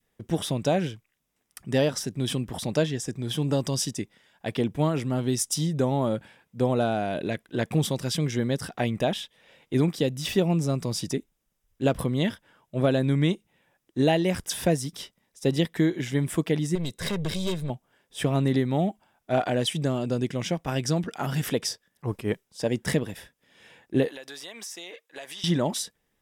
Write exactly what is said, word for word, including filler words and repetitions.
pourcentage, derrière cette notion de pourcentage, il y a cette notion d'intensité. À quel point je m'investis dans, euh, dans la, la, la concentration que je vais mettre à une tâche. Et donc, il y a différentes intensités. La première, on va la nommer l'alerte phasique, c'est-à-dire que je vais me focaliser, mais très brièvement, sur un élément à, à la suite d'un, d'un déclencheur, par exemple, un réflexe. Ok. Ça va être très bref. La, la deuxième, c'est la vigilance.